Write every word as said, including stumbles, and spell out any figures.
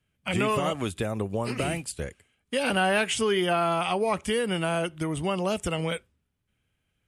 I G five know, was down to one bang stick. Yeah, and I actually uh, I walked in and I there was one left, and I went,